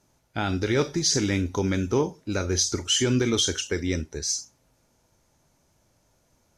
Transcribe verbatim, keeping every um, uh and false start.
A Andreotti se le encomendó la destrucción de los expedientes.